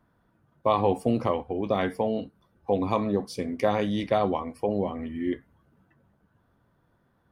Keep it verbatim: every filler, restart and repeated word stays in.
八號風球好大風，紅磡玉成街依家橫風橫雨